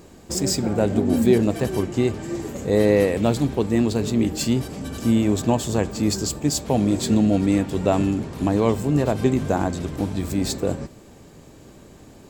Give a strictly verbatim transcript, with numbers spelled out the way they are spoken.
Sensibilidade do governo, até porque é, nós não podemos admitir que os nossos artistas, principalmente no momento da maior vulnerabilidade do ponto de vista